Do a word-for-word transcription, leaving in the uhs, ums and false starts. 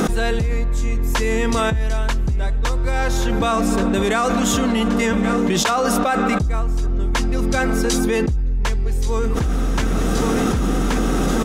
Залечить все мои раны. Так много ошибался, доверял душу не тем. Бежал и спотыкался, но видел в конце свет. Мне бы свой